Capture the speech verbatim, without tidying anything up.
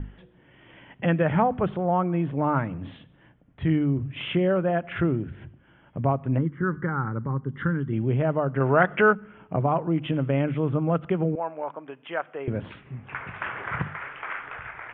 And to help us along these lines, to share that truth about the nature of God, about the Trinity, we have our Director of Outreach and Evangelism. Let's give a warm welcome to Jeff Davis.